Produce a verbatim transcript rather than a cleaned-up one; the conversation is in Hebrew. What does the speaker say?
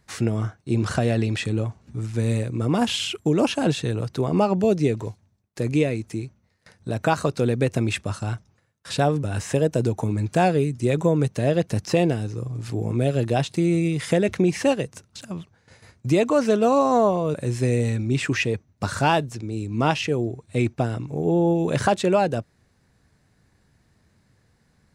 אופנוע עם חיילים שלו, וממש הוא לא שאל שאלות, הוא אמר בוא דייגו, תגיע איתי, לקח אותו לבית המשפחה, עכשיו בסרט הדוקומנטרי, דייגו מתאר את הצנה הזו, והוא אומר, הרגשתי חלק מסרט. עכשיו, דייגו זה לא איזה מישהו שפחד ממשהו אי פעם, הוא אחד שלא ידע.